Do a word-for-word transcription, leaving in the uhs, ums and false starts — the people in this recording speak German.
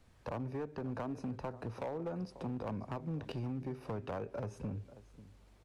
Dann wird den ganzen Tag gefaulenzt und am Abend gehen wir feudal essen.